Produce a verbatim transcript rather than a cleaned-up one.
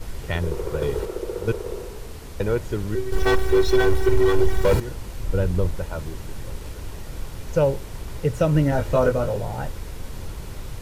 Canon play. But I know it's a really tough question I'm putting on the spot here, but I'd love to have this discussion. So it's something I've thought about a lot.